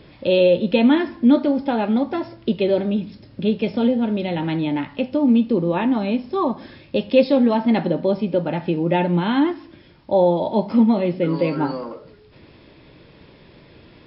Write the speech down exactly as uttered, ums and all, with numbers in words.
Eh, y que además no te gusta dar notas y que dormís, que, que solés dormir a la mañana. ¿Es todo un mito urbano eso? ¿Es que ellos lo hacen a propósito para figurar más? ¿O, o cómo es el no, tema? No.